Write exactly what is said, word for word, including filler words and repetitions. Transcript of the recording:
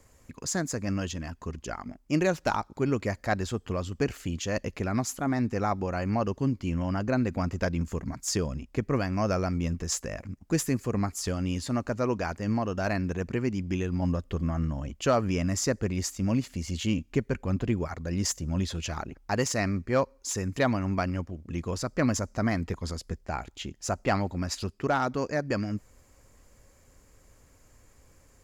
senza che noi ce ne accorgiamo. In realtà quello che accade sotto la superficie è che la nostra mente elabora in modo continuo una grande quantità di informazioni che provengono dall'ambiente esterno. Queste informazioni sono catalogate in modo da rendere prevedibile il mondo attorno a noi. Ciò avviene sia per gli stimoli fisici che per quanto riguarda gli stimoli sociali. Ad esempio, se entriamo in un bagno pubblico sappiamo esattamente cosa aspettarci, sappiamo come è strutturato e abbiamo un